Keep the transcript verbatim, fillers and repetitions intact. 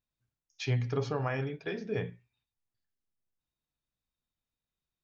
Tinha que transformar ele em três D.